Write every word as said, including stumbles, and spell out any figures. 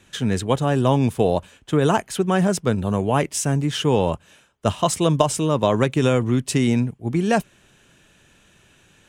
is what I long for, to relax with my husband on a white sandy shore. The hustle and bustle of our regular routine will be left